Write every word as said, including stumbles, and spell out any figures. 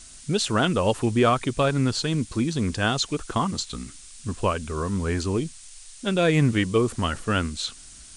"Miss Randolph will be occupied in the same pleasing task with Conniston," replied Durham lazily, "and I envy both my friends.